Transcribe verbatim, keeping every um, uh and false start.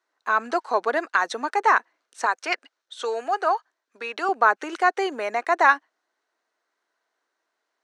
ᱟᱢ ᱫᱚ ᱠᱷᱚᱵᱚᱨᱮᱢ ᱟᱸᱡᱚᱢ ᱟᱠᱟᱫᱟ ᱥᱟᱪᱮᱫ ᱥᱳᱣᱢᱚ ᱫᱚ ᱵᱤᱰᱟᱹᱣ ᱵᱟᱹᱛᱤᱞ ᱠᱟᱛᱮᱭ ᱢᱮᱱ ᱟᱠᱟᱫᱟ